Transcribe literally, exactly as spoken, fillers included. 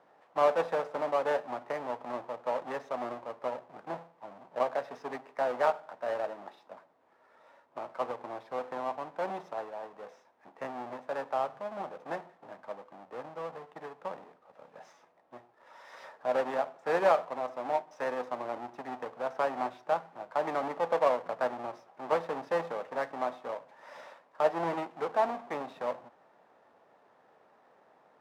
まあ、私はその場で、まあ、天国のこと、イエス様のことを、ね、お明かしする機会が与えられました。まあ、家族の昇天は本当に幸いです。天に召された後もですね、家族に伝道できるということです。ね、ハレルヤ。それではこの朝も聖霊様が導いてくださいました神の御言葉を語ります。ご一緒に聖書を開きましょう。はじめにルカの福音書